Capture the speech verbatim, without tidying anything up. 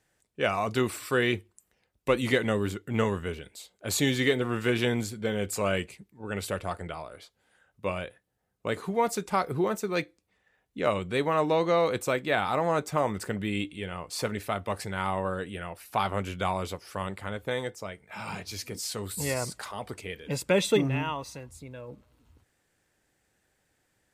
Yeah, I'll do it for free, but you get no res- no revisions. As soon as you get into revisions, then it's like, we're going to start talking dollars. But like, who wants to talk, who wants to like, yo, they want a logo. It's like, yeah, I don't want to tell them it's going to be, you know, seventy-five bucks an hour, you know, five hundred dollars up front kind of thing. It's like, ah, it just gets so yeah. complicated. Especially mm-hmm. now since, you know,